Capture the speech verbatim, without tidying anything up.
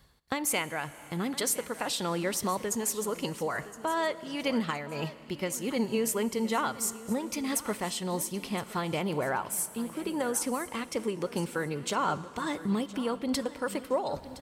I'm Sandra, and I'm just the professional your small business was looking for. But you didn't hire me, because you didn't use LinkedIn Jobs. LinkedIn has professionals you can't find anywhere else, including those who aren't actively looking for a new job, but might be open to the perfect role.